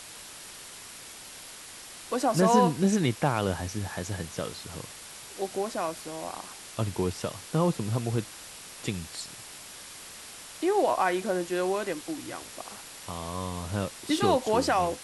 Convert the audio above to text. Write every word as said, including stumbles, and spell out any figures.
我小时候那是那是你大了还是还是很小的时候？我国小的时候啊。哦，你国小，那为什么他们会禁止？因为我阿姨可能觉得我有点不一样吧。哦，还有其实我国小